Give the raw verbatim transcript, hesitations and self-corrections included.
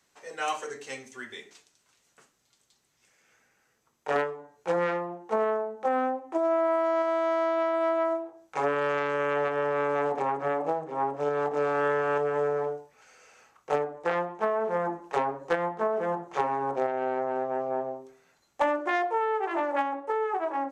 And now for the King three B.